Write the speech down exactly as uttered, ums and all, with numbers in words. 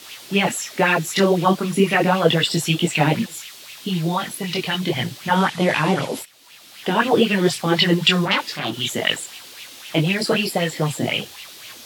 Yes, God still welcomes these idolaters to seek his guidance. He wants them to come to him, not their idols. God will even respond to them directly, he says. And here's what he says he'll say.